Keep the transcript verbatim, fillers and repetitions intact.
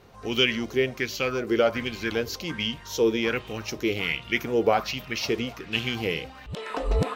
उधर यूक्रेन के सदर व्लादिमीर ज़ेलेंस्की भी सऊदी अरब पहुंच चुके हैं, लेकिन वो बातचीत में शरीक नहीं है।